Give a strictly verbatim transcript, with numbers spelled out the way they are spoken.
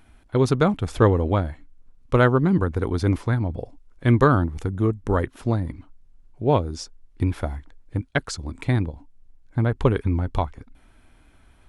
I was about to throw it away, but I remembered that it was inflammable and burned with a good bright flame, was, in fact, an excellent candle, and I put it in my pocket.